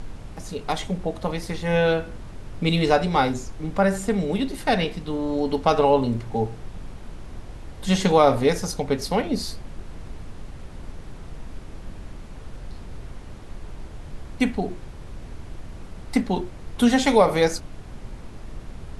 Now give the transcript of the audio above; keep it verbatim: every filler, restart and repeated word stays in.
Assim, acho que um pouco talvez seja minimizar demais. Me parece ser muito diferente do, do padrão olímpico. Tu já chegou a ver essas competições? Tipo, tipo, tu já chegou a ver as...